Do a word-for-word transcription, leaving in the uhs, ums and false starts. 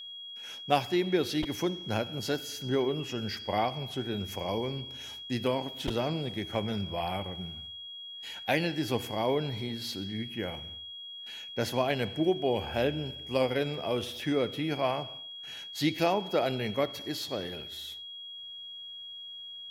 Nachdem wir sie gefunden hatten, setzten wir uns und sprachen zu den Frauen, die dort zusammengekommen waren. Eine dieser Frauen hieß Lydia. Das war eine Purpurhändlerin aus Thyatira. Sie glaubte an den Gott Israels.